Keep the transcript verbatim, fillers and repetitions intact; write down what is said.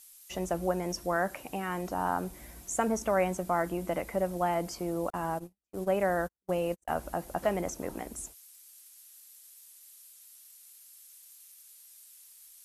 of women's work, and um, some historians have argued that it could have led to um, later waves of, of, of feminist movements.